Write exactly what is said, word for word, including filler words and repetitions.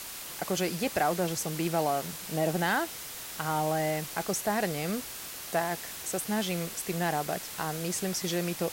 Akože je pravda, že som bývala nervná, ale ako stárnem, tak sa snažím s tým narábať. A myslím si, že mi to